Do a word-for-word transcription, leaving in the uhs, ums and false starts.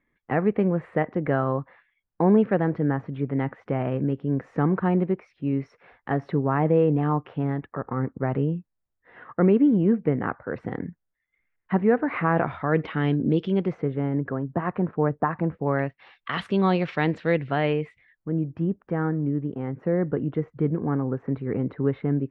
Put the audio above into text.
Everything was set to go, only for them to message you the next day, making some kind of excuse as to why they now can't or aren't ready. Or maybe you've been that person. Have you ever had a hard time making a decision, going back and forth, back and forth, asking all your friends for advice when you deep down knew the answer, but you just didn't want to listen to your intuition